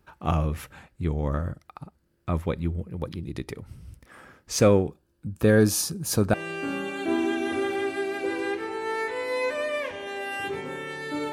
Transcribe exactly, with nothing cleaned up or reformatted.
of your of what you what you need to do. So there's so that